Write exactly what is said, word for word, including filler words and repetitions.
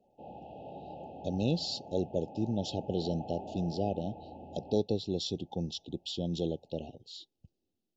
A més, el partit no s'ha presentat fins ara a totes les circumscripcions electorals.